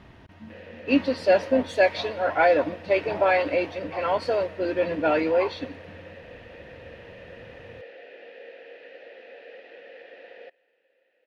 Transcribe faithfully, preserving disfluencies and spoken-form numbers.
Each assessment section or item taken by an agent can also include an evaluation.